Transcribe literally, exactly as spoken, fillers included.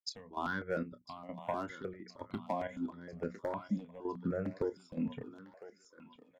survive and are partially occupied by the Fox Developmental Center.